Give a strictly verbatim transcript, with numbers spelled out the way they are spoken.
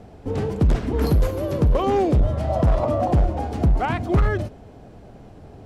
Boom! Backwards.